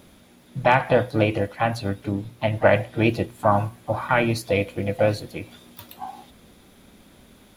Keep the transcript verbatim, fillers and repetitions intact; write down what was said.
Bactev later transferred to and graduated from Ohio State University.